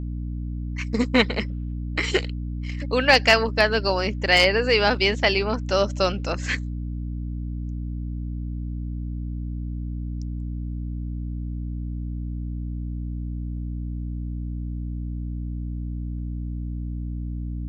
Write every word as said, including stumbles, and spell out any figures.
Uno acá buscando como distraerse y más bien salimos todos tontos.